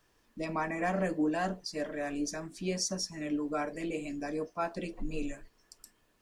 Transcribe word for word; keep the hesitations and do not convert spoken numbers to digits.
De manera regular se realizan fiestas en el lugar del legendario Patrick Miller.